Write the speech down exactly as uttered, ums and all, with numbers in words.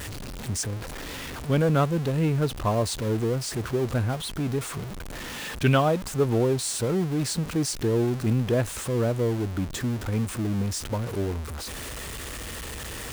he said. When another day has passed over us, it will perhaps be different. Tonight, the voice so recently stilled in death forever would be too painfully missed by all of us.